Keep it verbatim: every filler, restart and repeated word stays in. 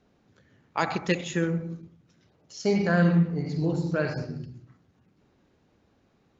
Architecture, at the same time, it's most present.